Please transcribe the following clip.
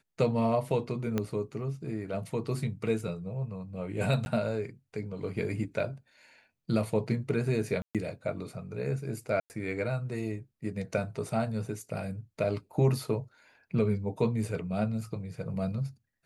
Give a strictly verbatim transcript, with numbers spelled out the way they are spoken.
tomaba fotos de nosotros, eh, eran fotos impresas, ¿no? No, no había nada de tecnología digital. La foto impresa y decía, mira, Carlos Andrés está así de grande, tiene tantos años, está en tal curso. Lo mismo con mis hermanas, con mis hermanos.